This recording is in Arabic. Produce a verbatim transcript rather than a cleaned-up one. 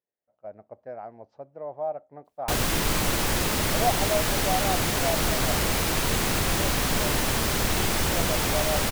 نقطتين على المتصدر وفارق نقطة على روح على المباراة.